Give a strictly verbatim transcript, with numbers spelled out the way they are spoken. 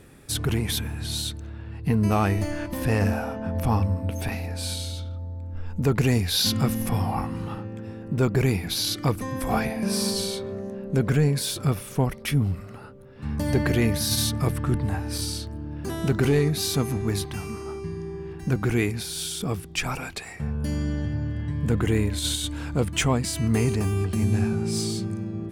graces in thy fair, fond face, the grace of form, the grace of voice, the grace of fortune, the grace of goodness, the grace of wisdom, the grace of charity, the grace of choice maidenliness,